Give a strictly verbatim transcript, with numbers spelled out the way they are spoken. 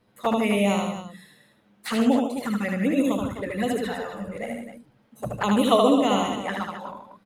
ความพยายามทั้งหมดที่ทำไปมันไม่มีความหมายเลยถ้าสุดท้ายแล้วมันไม่ได้ตามที่เขาต้องการอย่างเงี้ยค่ะ